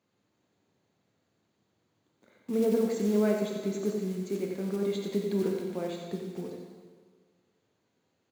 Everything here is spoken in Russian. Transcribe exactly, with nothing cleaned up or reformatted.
У меня друг сомневается, что ты искусственный интеллект. Он говорит, что ты дура тупая, что ты бот.